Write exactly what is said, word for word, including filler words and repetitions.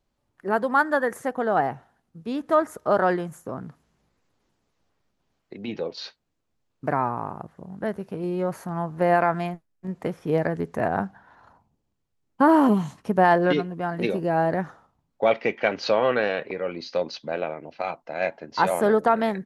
La domanda del secolo è: Beatles o Rolling Stone? I Beatles. Bravo, vedi che io sono veramente fiera di te. Ah, che bello, non Sì, dobbiamo dico, litigare. qualche canzone i Rolling Stones bella l'hanno fatta, eh, attenzione. non è- Assolutamente